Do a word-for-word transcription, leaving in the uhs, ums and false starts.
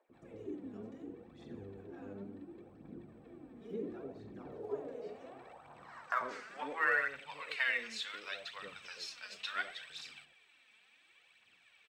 Um, what were what were Kerry and Stuart like to work with as, as directors?